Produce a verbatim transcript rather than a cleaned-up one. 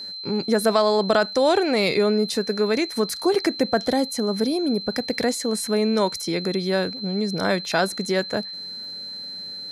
Я сдавала лабораторный, и он мне что-то говорит, вот сколько ты потратила времени, пока ты красила свои ногти? Я говорю, я, ну, не знаю, час где-то.